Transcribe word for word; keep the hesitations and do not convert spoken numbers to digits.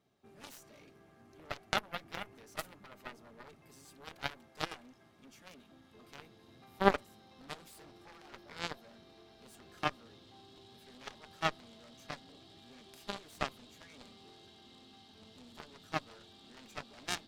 restate, you're like, oh, I got this. I don't know how to follow my way because it's what I've done in training, okay? Fourth, most important of all of them is recovery. If you're not recovering, you're in trouble. If you're going to kill yourself in training and you don't recover, you're in trouble. And that